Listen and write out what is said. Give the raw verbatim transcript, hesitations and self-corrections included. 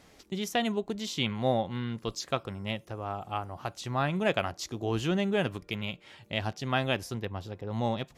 で実際に僕自身もうんと近くにね、多分あのはちまんえんぐらいかな、築ごじゅうねんぐらいの物件に、えー、はちまんえんぐらいで住んでましたけども、やっぱ